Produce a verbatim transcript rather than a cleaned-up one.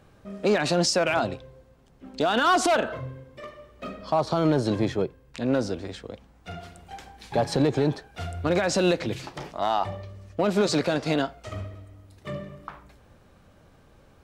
اي عشان السعر عالي. يا ناصر خلاص خلينا ننزل فيه شوي. ننزل فيه شوي. قاعد تسلك لي انت؟ ما انا قاعد اسلك لك. اه وين الفلوس اللي كانت هنا؟